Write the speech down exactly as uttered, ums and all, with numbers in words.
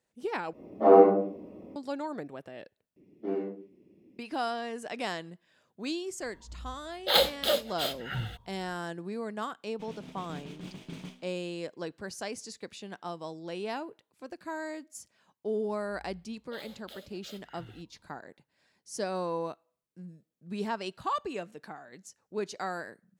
Yeah. Lenormand with it. Because, again, we searched high and low, and we were not able to find a like precise description of a layout for the cards or a deeper interpretation of each card. So we have a copy of the cards, which are